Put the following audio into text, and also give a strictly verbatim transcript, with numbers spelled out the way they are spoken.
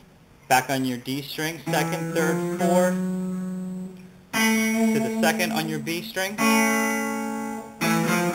Back on your D string, second, third, fourth, to the second on your B string.